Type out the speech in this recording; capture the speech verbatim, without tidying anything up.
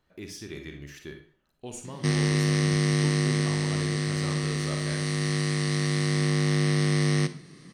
esir edilmişti. Osmanlı ordusunun